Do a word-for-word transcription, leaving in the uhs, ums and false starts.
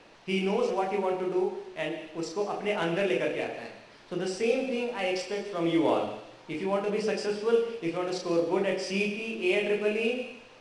He knows what you want to do and उसको अपने अंदर लेकर के आता है. So the same thing I expect from you all. If you want to be successful, if you want to score good at C E T, A I E E,